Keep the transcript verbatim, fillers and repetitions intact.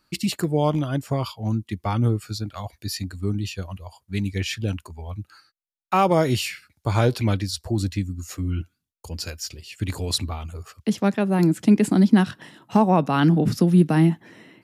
wichtig geworden einfach und die Bahnhöfe sind auch ein bisschen gewöhnlicher und auch weniger schillernd geworden. Aber ich behalte mal dieses positive Gefühl grundsätzlich für die großen Bahnhöfe. Ich wollte gerade sagen, es klingt jetzt noch nicht nach Horrorbahnhof, so wie bei